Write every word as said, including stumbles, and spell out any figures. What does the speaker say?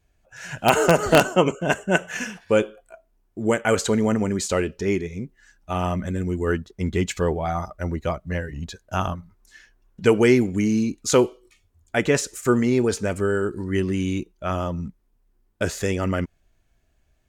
um, but when I was twenty-one when we started dating, um, and then we were engaged for a while and we got married. Um, the way we, so I guess for me, it was never really um, a thing on my